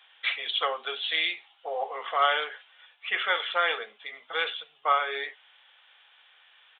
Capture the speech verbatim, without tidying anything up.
He saw the sea or a fire. He fell silent, impressed by